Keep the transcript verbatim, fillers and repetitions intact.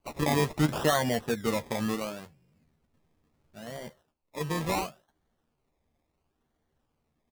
C'est un autre terme en fait de la Formule un. Ouais. Et déjà,